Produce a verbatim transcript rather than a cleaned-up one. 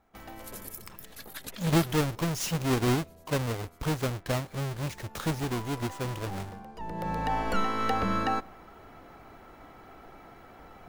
Il est donc considéré comme présentant un risque très élevé d'effondrement.